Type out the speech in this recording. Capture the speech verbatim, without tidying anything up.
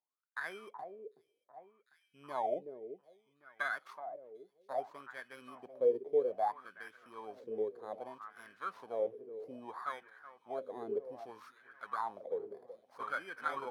I, I, I, no, but I think that they need to play the quarterback that they feel is more competent and versatile to help work on the pieces around the quarterback. So okay.